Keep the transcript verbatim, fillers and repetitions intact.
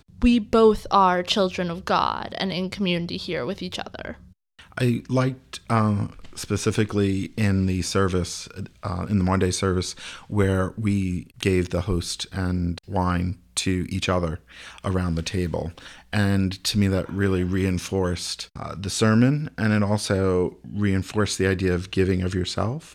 we both are children of God and in community here with each other. I liked uh, specifically in the service, uh, in the Monday service, where we gave the host and wine to each other around the table. And to me, that really reinforced uh, the sermon, and it also reinforced the idea of giving of yourself.